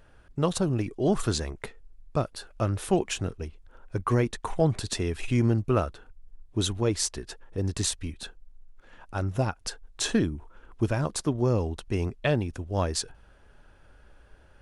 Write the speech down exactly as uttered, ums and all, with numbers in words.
Not only author's ink, but, unfortunately, a great quantity of human blood was wasted in the dispute, and that, too, without the world being any the wiser.